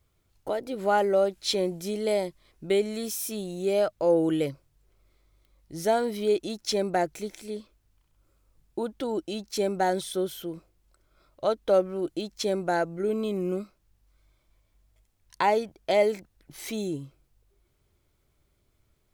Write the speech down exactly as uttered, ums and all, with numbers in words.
Cote d'Ivoire lɔ tiɛdi lɛ belisi yɛ ɔwlɛ, Janvier itiɛ ba klikli, Août itiɛ ba nsoso, Octobre itiɛ ba bluninu, Eid el Fil